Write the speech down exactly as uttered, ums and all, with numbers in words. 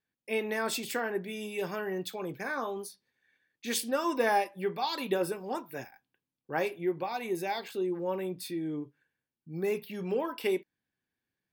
and now she's trying to be one hundred twenty pounds, just know that your body doesn't want that, right? Your body is actually wanting to make you more capable.